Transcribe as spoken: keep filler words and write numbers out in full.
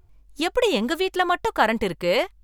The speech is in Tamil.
எப்படி எங்க வீட்ல மட்டும் கரண்ட் இருக்கு?